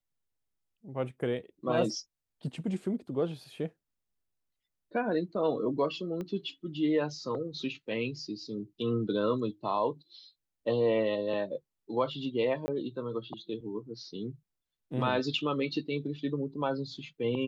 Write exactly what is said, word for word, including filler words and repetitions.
Pode crer. Mas Mas, que tipo de filme que tu gosta de assistir? cara, então, eu gosto muito, tipo, de ação, suspense, assim, tem um drama e tal. É, eu gosto de guerra e também gosto de terror, assim. Uhum. Mas ultimamente eu tenho preferido muito mais um suspense,